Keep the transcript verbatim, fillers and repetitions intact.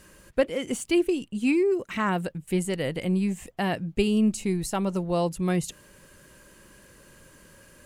But uh, Stevie, you have visited and you've uh, been to some of the world's most